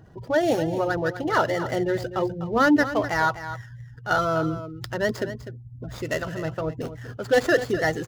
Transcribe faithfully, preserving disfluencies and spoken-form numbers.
playing while I'm working out. And, and there's a wonderful app. Um, I meant to, oh shoot, I don't have my phone with me. I was going to show it to you guys. It's